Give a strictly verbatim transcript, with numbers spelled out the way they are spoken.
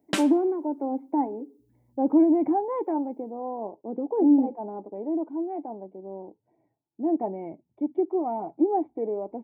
どんなことをしたい？これね考えたんだけど、どこ行きたいかなとかいろいろ考えたんだけど、なんかね結局は今してる私